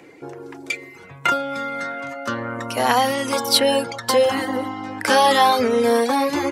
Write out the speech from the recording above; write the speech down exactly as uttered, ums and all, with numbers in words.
Geldi çöktü karanlığım.